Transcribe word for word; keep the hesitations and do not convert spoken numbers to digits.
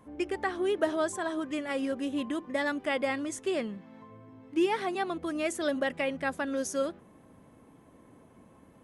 Diketahui bahwa Salahuddin Ayyubi hidup dalam keadaan miskin. Dia hanya mempunyai selembar kain kafan lusuh